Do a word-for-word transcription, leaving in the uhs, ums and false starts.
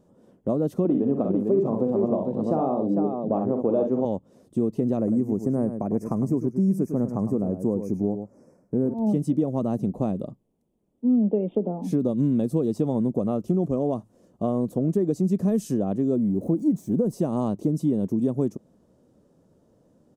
然后在车里面就感觉非常非常的冷。下午晚上回来之后就添加了衣服，现在把这个长袖是第一次穿着长袖来做直播，因为天气变化的还挺快的。嗯，对，是的，是的，嗯，没错。也希望我们广大的听众朋友啊，嗯，从这个星期开始啊，这个雨会一直的下啊，天气呢逐渐会